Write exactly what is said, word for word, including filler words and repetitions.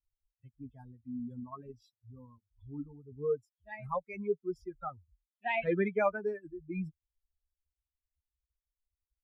technicality, your knowledge, your hold over the words. Right. How can you twist your tongue? Right. कई बारी क्या होता है, these